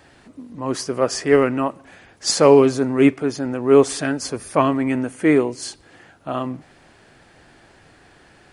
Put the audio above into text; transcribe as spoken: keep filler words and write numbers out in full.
Most of us here are not sowers and reapers in the real sense of farming in the fields. Um,